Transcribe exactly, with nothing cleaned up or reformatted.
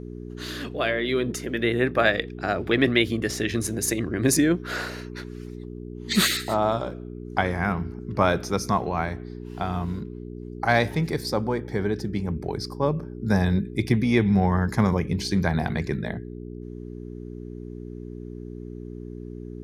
Why, are you intimidated by uh, women making decisions in the same room as you? uh, I am, but that's not why. Um, I think if Subway pivoted to being a boys' club, then it could be a more kind of like interesting dynamic in there.